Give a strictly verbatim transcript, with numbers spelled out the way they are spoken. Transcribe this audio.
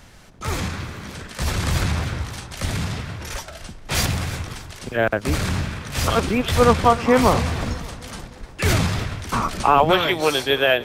Yeah, Deep. Oh, Deep's gonna fuck him up. I nice. wish he wouldn't have did that.